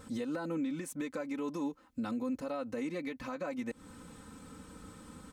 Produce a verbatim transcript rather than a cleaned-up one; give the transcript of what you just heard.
ಎಲ್ಲಾನು ನಿಲ್ಲಿಸ್ಬೇಕಾಗಿರೋದು ನಂಗೊಂಥರ ಧೈರ್ಯ ಗೆಟ್ಟ ಹಾಗಾಗಿದೆ.